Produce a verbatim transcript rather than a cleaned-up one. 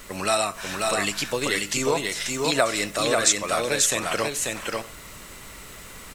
formulada, formulada por el equipo directivo, por el equipo directivo y la orientadora, y la orientadora escolar del centro. centro